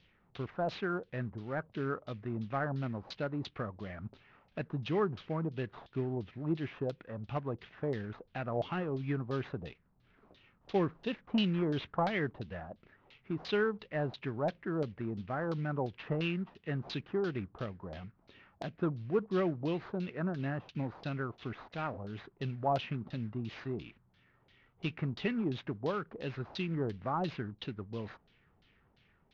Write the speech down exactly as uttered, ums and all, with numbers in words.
professor and director of the Environmental Studies program at the George Voinovich School of Leadership and Public Affairs at Ohio University. For fifteen years prior to that, he served as director of the Environmental Change and Security program at the Woodrow Wilson International Center for Scholars in Washington, D C He continues to work as a senior advisor to the Wilson